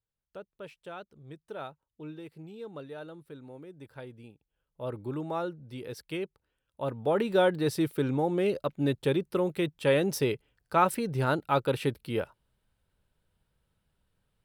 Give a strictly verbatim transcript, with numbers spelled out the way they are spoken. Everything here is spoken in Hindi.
तत्पश्चात मित्रा उल्लेखनीय मलयालम फ़िल्मों में दिखाई दीं और गुलुमाल द एस्केप और बॉडीगार्ड जैसी फ़िल्मों में अपने चरित्रों के चयन से काफ़ी ध्यान आकर्षित किया।